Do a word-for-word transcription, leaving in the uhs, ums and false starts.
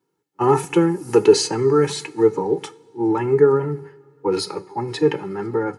After the Decembrist revolt, Langeron was appointed a member of